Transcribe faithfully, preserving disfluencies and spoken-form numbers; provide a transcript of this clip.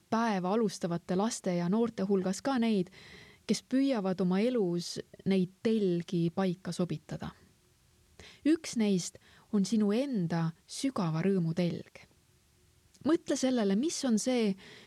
päeva alustavate laste ja noorte hulgas ka neid, kes püüavad oma elus neid telgi paika sobitada. Üks neist on sinu enda sügava rõõmu telg. Mõtle sellele, mis on see,